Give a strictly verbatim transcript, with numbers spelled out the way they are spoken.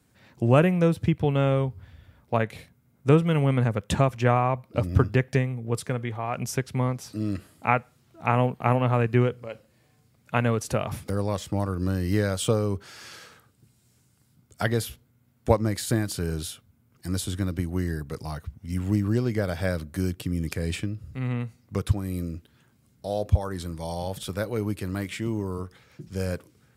letting those people know, like, those men and women have a tough job of mm-hmm. predicting what's going to be hot in six months. Mm. I I don't I don't know how they do it, but I know it's tough. They're a lot smarter than me. Yeah, so I guess what makes sense is, and this is going to be weird, but like you, we really got to have good communication mm-hmm. between all parties involved, so that way we can make sure that